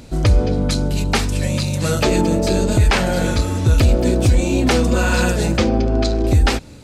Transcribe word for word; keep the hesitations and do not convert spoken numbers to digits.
Keep the dream, give it to the